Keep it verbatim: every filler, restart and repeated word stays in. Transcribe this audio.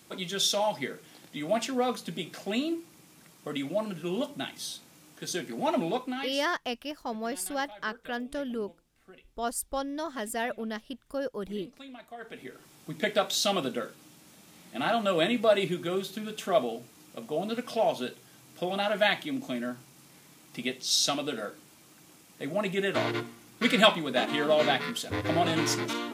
what you just saw here. Do you want your rugs to be clean, or do you want them to look nice? Because if you want them to look nice, এয়া একে সময়ছোৱাত আক্ৰান্ত লোক পঁচপন্ন হাজাৰ ঊনাশীতকৈ অধিক। Clean my carpet here. We picked up some of the dirt, and I don't know anybody who goes through the trouble of going to the closet, pulling out a vacuum cleaner to get some of the dirt. They want to get it off. We can help you with that here at All Vacuum Center. Come on in and see us.